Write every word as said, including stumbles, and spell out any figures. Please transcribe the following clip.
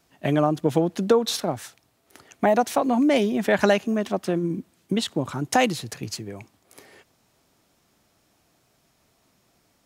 Engeland bijvoorbeeld de doodstraf. Maar ja, dat valt nog mee in vergelijking met wat er mis kon gaan tijdens het ritueel.